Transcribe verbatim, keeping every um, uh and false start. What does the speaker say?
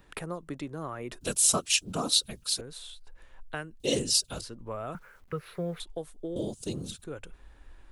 cannot be denied that such does exist, and is, as it were, the source of all things good.